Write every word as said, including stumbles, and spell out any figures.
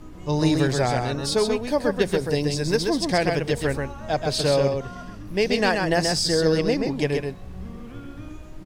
believers on. And so we covered different things, and this one's kind of a different episode. Maybe not necessarily, maybe we'll get it